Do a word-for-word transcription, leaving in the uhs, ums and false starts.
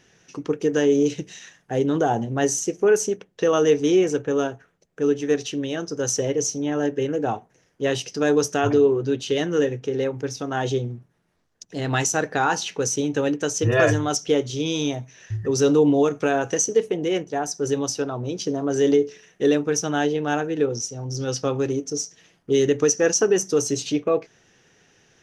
porque daí aí não dá, né? Mas se for assim pela leveza, pela pelo divertimento da série, assim, ela é bem legal. E acho que tu vai gostar do, do Chandler, que ele é um personagem é, mais sarcástico, assim, então ele tá sempre fazendo É, umas piadinhas, usando humor para até se defender, entre aspas, emocionalmente, né? Mas ele, ele é um personagem maravilhoso, assim, é um dos meus favoritos. E depois quero saber se tu assistir, qual